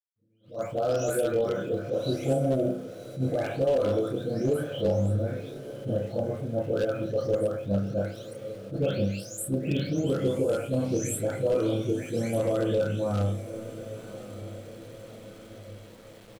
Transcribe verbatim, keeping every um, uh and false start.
Passada, mas agora eu fui como no cartório, você tem duas formas, né? Mas como se não apoiar no papel bastante. Então, assim, o estrutura da corporação, que esse cartório, onde eles têm uma variedade, uma